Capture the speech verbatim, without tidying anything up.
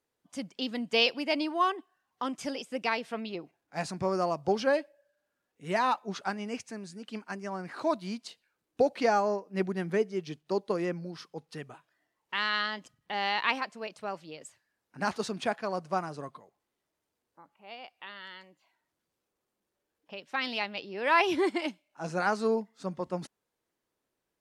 to even date with anyone until it's the guy from you. A ja som povedala, Bože, ja už ani nechcem s nikým ani len chodiť, pokiaľ nebudem vedieť, že toto je muž od teba. And uh, I had to wait twelve years. A na to som čakala dvanásť rokov. Okay, and okay, finally I met you, right? A zrazu som potom